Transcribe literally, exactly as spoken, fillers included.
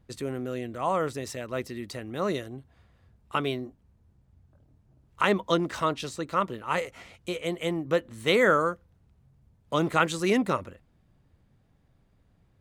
is doing a million dollars and they say, I'd like to do ten million, I mean, I'm unconsciously competent. I and and but they're unconsciously incompetent.